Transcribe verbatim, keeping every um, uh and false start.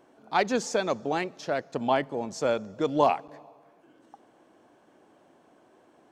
I just sent a blank check to Michael and said, good luck.